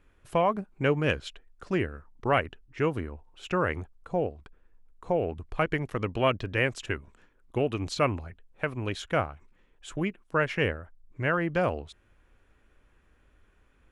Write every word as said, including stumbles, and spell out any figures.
Fog, no mist, clear, bright, jovial, stirring, cold. Cold, piping for the blood to dance to, golden sunlight, heavenly sky, sweet fresh air, merry bells.